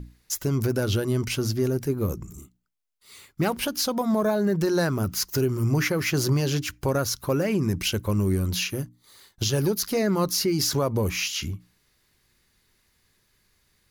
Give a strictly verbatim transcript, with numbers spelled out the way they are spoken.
z tym wydarzeniem przez wiele tygodni. Miał przed sobą moralny dylemat, z którym musiał się zmierzyć po raz kolejny, przekonując się, że ludzkie emocje i słabości